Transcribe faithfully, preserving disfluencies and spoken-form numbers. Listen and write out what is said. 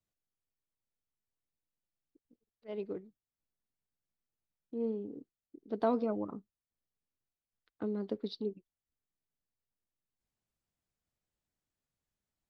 Very good. हम्म, बताओ क्या हुआ। अब मैं तो कुछ नहीं।